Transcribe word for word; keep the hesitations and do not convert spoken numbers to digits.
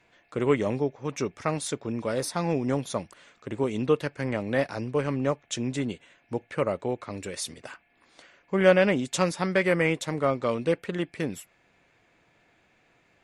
그리고 영국, 호주, 프랑스 군과의 상호 운용성, 그리고 인도태평양 내 안보협력 증진이 목표라고 강조했습니다. 훈련에는 이천삼백여 명이 참가한 가운데 필리핀,